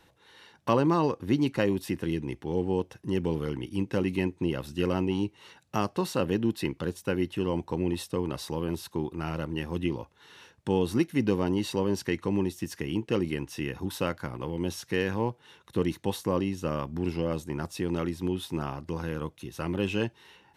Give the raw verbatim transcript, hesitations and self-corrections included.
Ale mal vynikajúci triedny pôvod, nebol veľmi inteligentný a vzdelaný a to sa vedúcim predstaviteľom komunistov na Slovensku náramne hodilo. Po zlikvidovaní slovenskej komunistickej inteligencie Husáka a Novomeského, ktorých poslali za buržoázny nacionalizmus na dlhé roky za mreže,